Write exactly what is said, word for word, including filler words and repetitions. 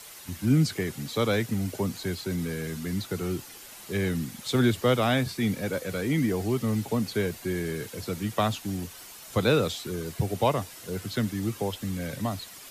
i videnskaben, så er der ikke nogen grund til at sende øh, mennesker derud. Øh, så vil jeg spørge dig, Sten, er der, er der egentlig overhovedet nogen grund til, at, øh, altså, at vi ikke bare skulle forlade os øh, på robotter, øh, for eksempel i udforskningen af Mars?